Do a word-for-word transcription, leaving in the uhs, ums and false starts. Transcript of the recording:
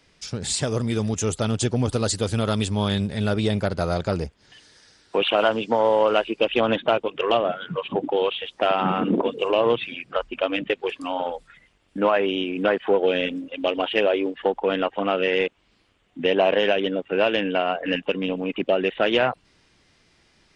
Se ha dormido mucho esta noche. ¿Cómo está la situación ahora mismo en, en la vía encartada, alcalde? Pues ahora mismo la situación está controlada. Los focos están controlados y prácticamente pues no no hay no hay fuego en, en Balmaseda. Hay un foco en la zona de, de la Herrera y en Nocedal, en, la, en el término municipal de Zaya.